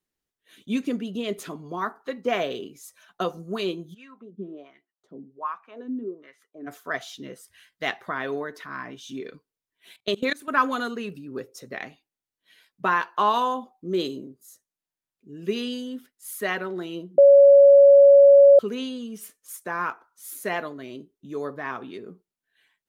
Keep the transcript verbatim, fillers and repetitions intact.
You can begin to mark the days of when you began to walk in a newness and a freshness that prioritize you. And here's what I want to leave you with today. By all means, leave settling. Please stop settling your value.